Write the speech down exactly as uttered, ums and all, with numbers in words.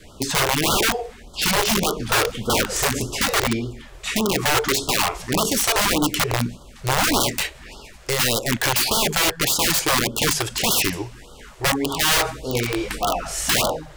is to allow changing the, the, the sensitivity to evoked response. And this is something we can mimic and, and control very precisely in a piece of tissue where we have a uh, cell